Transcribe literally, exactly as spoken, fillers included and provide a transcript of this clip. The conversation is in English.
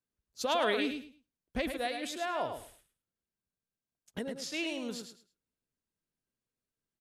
Sorry, pay for that yourself. And it seems